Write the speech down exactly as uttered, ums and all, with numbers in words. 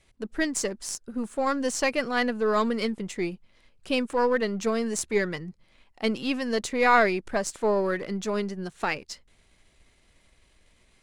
The princeps, who formed the second line of the Roman infantry, came forward and joined the spearmen, and even the triarii pressed forward and joined in the fight.